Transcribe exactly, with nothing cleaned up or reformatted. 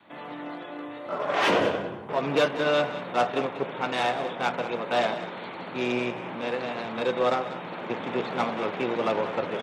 अमजद रात्रि में खुद थाने आया, उसने आकर के बताया कि मेरे मेरे द्वारा दृष्टि जो नामक लड़की को गला घोट करके